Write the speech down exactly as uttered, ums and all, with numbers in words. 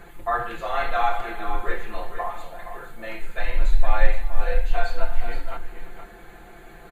are designed after the original prospectors, made famous by the Chestnut Canoe Company.